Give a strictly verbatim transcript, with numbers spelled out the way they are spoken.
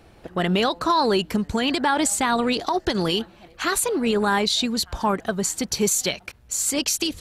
When a male colleague complained about his salary openly, Hassan realized she was part of a statistic. sixty